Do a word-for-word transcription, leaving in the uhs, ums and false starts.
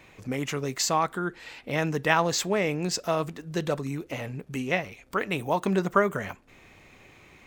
Major League Soccer and the Dallas Wings of the W N B A. Brittany, welcome to the program.